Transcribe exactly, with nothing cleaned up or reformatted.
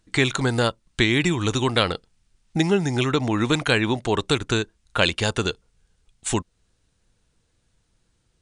കേൾക്കുമെന്ന പേടിയുള്ളതുകൊണ്ടാണ് നിങ്ങൾ നിങ്ങളുടെ മുഴുവൻ കഴിവും പുറത്തെടുത്ത് കളിക്കാത്തത്. ഫുട്